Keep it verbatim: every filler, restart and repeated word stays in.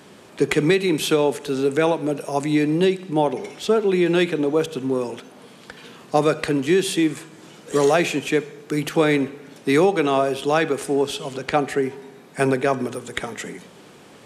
to commit himself to the development of a unique model, certainly unique in the Western world, of a conducive relationship between the organised labour force of the country and the government of the country.